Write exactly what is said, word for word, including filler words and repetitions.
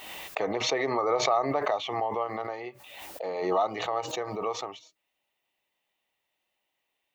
كان نفسي اجي المدرسه عندك عشان موضوع ان انا ايه آه، يبقى عندي خمس ايام دراسه مش